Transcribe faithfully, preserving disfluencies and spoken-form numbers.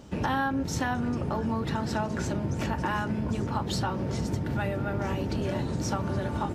Um, some old Motown songs, some um, new pop songs, just to provide a variety of songs that are pop.